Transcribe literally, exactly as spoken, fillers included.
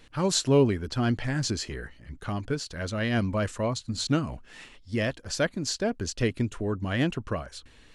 How slowly the time passes here, encompassed as I am by frost and snow, yet a second step is taken toward my enterprise.